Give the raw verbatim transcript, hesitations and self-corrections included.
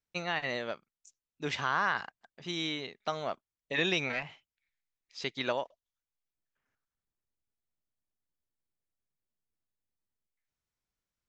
ง่ายๆเลยแบบดูช้าอะพี่ต้องแบบเอลเดนริงไหมเชกิโล